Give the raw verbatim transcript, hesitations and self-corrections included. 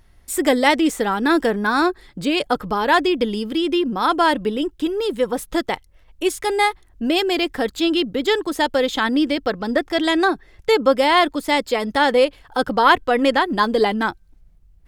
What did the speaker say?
इस गल्लै दी सराह्ना करना आं जे अखबारा दी डलीवरी दी माह्बार बिलिंग किन्नी व्यवस्थत ऐ। इस कन्नै में मेरे खर्चें गी बिजन कुसै परेशानी दे प्रबंधत करी लैन्नां ते बगैर कुसै चैंत्ता दे अखबार पढ़ने दा नंद लैन्नां।